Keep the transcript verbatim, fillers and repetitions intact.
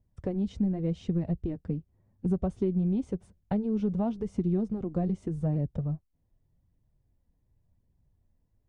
с конечной навязчивой опекой. За последний месяц они уже дважды серьезно ругались из-за этого.